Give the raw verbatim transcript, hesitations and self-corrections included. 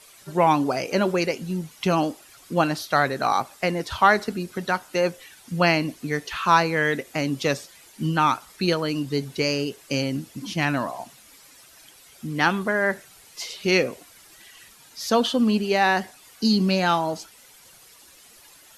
wrong way, in a way that you don't want to start it off. And it's hard to be productive when you're tired and just not feeling the day in general. Number two, social media, emails,